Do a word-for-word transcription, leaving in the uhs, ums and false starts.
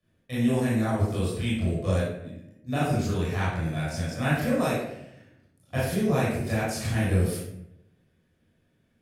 and you'll hang out with those people, but nothing's really happened in that sense. And I feel like, I feel like that's kind of